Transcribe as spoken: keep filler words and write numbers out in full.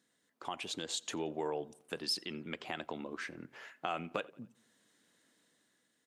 consciousness to a world that is in mechanical motion. Um, but